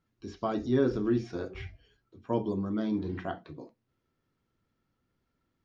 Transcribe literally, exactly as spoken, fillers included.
Despite years of research, the problem remained intractable.